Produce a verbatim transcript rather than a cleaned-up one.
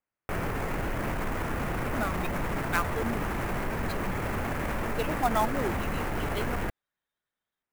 Mà mình bảo tôi ngủ, cái lúc mà nó ngủ thì mình thì đấy